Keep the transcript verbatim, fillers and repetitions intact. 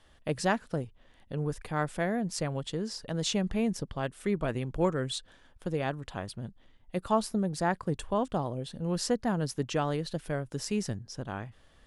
Exactly, and with car fare and sandwiches and the champagne supplied free by the importers for the advertisement, it cost them exactly twelve dollars and was set down as the jolliest affair of the season, said I.